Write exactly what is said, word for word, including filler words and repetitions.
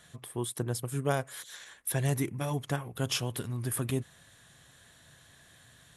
في وسط الناس، مفيش بقى فنادق بقى وبتاع، وكانت شواطئ نظيفة جدا.